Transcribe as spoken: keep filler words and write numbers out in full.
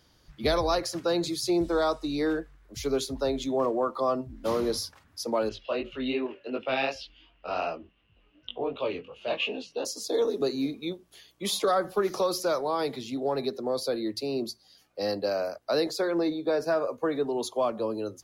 you got to like some things you've seen throughout the year. I'm sure there's some things you want to work on, knowing as somebody that's played for you in the past. Um, I wouldn't call you a perfectionist necessarily, but you you you strive pretty close to that line because you want to get the most out of your teams. And uh, I think certainly you guys have a pretty good little squad going into the